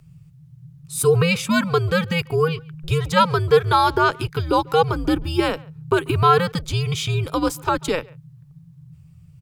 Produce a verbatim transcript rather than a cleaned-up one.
सोमेश्वर मंदर दे कोल गिरजा मंदर नांऽ दा इक लौह्का मंदर बी ऐ, पर इमारत जीर्ण शीर्ण अवस्था च ऐ।